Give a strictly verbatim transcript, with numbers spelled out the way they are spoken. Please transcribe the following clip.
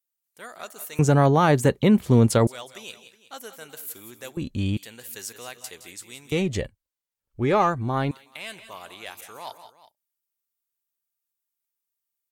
There are other things in our lives that influence our well-being, other than the food that we eat and the physical activities we engage in. We are mind and body after all.